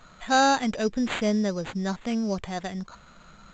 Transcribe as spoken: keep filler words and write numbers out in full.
Her and open sin there was nothing whatever in common.